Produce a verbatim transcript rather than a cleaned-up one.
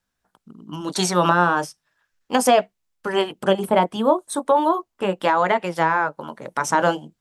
muchísimo más, no sé, pro- proliferativo, supongo, que, que ahora que ya como que pasaron